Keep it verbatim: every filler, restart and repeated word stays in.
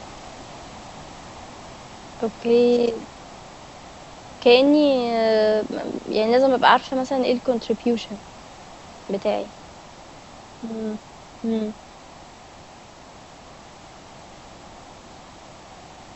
اوكي. كأني آه، يعني لازم ابقى عارفة مثلا ايه ال contribution بتاعي. مم. مم.